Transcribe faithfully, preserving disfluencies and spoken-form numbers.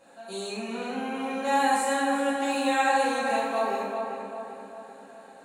إنا سنلقي عليك قولا